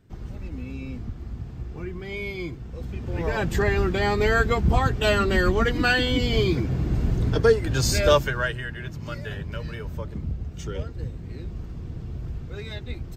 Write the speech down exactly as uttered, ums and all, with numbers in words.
What do you mean? What do you mean? Those people they got a trailer down there. Go park down there. What do you mean? I bet you could just yeah. stuff it right here, dude. It's Monday. Yeah, Nobody dude. will fucking trip. Monday, dude. What are they gonna do?